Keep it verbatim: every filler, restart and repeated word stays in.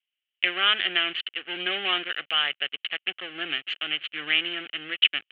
Iran announced it will no longer abide by the technical limits on its uranium enrichment